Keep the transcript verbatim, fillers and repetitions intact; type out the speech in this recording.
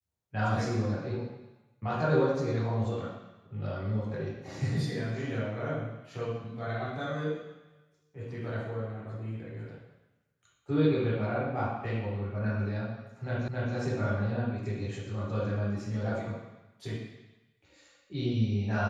Nada, sí, bueno, es- más tarde igual si querés jugamos otra. No, a mí me gustaría. Sí, sí, a mí la verdad, yo para más tarde estoy para jugar una partidita que otra. Tuve que preparar, va, tengo que preparar en realidad, una, cl- una clase para mañana, viste que yo estoy con todo el tema del diseño gráfico. Sí. Y nada,